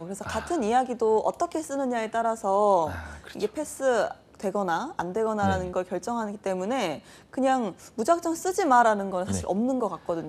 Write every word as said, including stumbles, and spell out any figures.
그래서 같은 아. 이야기도 어떻게 쓰느냐에 따라서 아, 그렇죠. 이게 패스 되거나 안 되거나라는 네. 걸 결정하기 때문에 그냥 무작정 쓰지 마라는 건 사실 네. 없는 것 같거든요.